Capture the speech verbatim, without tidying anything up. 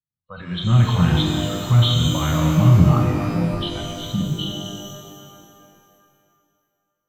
But it is not a class that is requested by our alumni.